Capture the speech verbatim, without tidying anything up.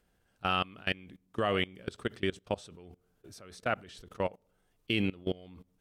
um, and growing as quickly as possible. So establish the crop in the warm